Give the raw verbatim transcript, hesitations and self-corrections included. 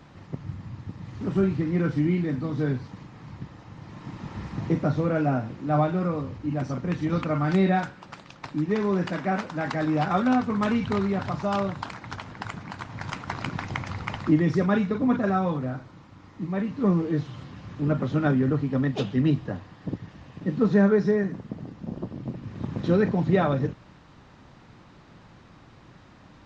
Yo soy ingeniero civil, entonces estas obras las la valoro y las aprecio de otra manera y debo destacar la calidad. Hablaba con Marito días pasados y le decía, Marito, ¿cómo está la obra? Y Marito es una persona biológicamente optimista. Entonces a veces yo desconfiaba.